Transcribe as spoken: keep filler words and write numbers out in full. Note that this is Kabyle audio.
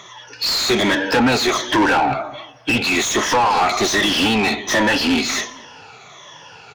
Selmet tamaziɣt tura i d-yessufeɣ ɣer tezrigin tamagit.